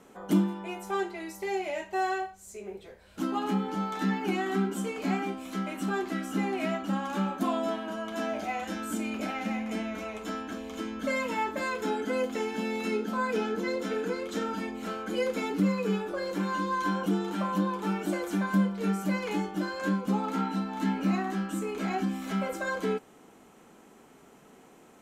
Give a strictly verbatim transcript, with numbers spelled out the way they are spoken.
It's fun to stay at the C major Y M C A. It's fun to stay at the Y M C A. They have everything for young men to enjoy. You can hang out with all the boys. It's fun to stay at the Y M C A. It's fun to